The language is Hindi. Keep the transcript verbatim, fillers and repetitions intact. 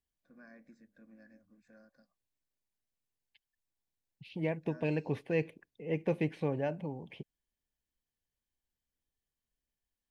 तो मैं आईटी सेक्टर में जाने का सोच रहा था। यार तू क्या? पहले कुछ तो एक एक तो फिक्स हो जा तू।